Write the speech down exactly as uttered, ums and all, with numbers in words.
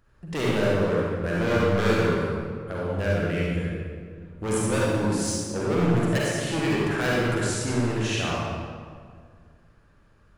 Day my lord, my lord murderer, I will never name him, was let loose, a woman was executed in Cairo for stealing in a shop.